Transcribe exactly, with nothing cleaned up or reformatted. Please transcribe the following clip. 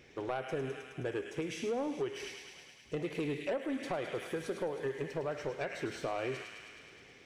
The Latin meditatio, which indicated every type of physical or intellectual exercise,